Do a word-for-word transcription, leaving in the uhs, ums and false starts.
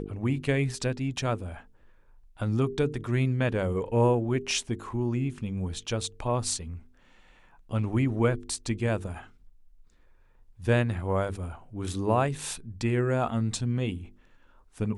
and we gazed at each other, and looked at the green meadow o'er which the cool evening was just passing, and we wept together. Then, however, was life dearer unto me than